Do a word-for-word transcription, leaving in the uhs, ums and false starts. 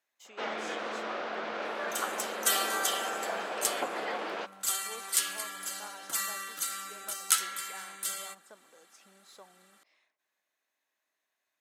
需要洗手。